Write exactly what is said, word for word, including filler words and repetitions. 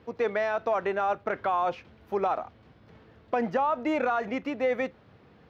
उते मैं तुहाडे नाल प्रकाश फुलारा। पंजाब दी राजनीति दे विच